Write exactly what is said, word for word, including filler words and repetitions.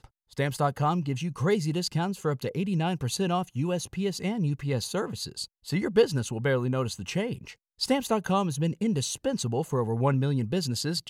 Stamps dot com gives you crazy discounts for up to eighty-nine percent off U S P S and U P S services, so your business will barely notice the change. Stamps dot com has been indispensable for over one million businesses